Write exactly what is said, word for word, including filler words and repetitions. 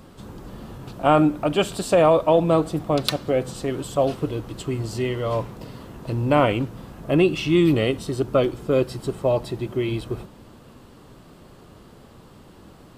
And just to say, all, all melting point separators here at Salford are between zero and nine, and each unit is about thirty to forty degrees with